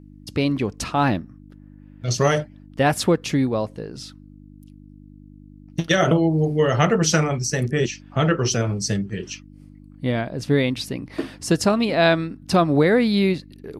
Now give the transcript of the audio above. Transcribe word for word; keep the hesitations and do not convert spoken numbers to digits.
spend your time. That's right. That's what true wealth is. Yeah, no, we're one hundred percent on the same page. one hundred percent on the same page. Yeah, it's very interesting. So tell me, um, Tom, where are you